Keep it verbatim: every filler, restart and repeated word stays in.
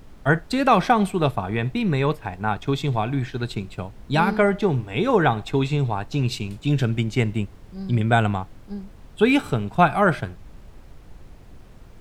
而接到上诉的法院并没有采纳邱新华律师的请求，压根儿就没有让邱新华进行精神病鉴定，嗯、你明白了吗？嗯，所以很快二审